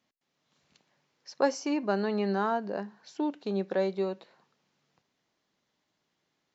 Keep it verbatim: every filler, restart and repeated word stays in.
спасибо но не надо сутки не пройдет